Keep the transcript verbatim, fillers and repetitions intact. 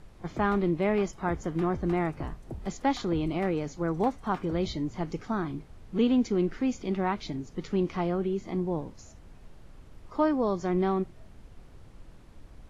are found in various parts of North America, especially in areas where wolf populations have declined, leading to increased interactions between coyotes and wolves. Coy wolves are known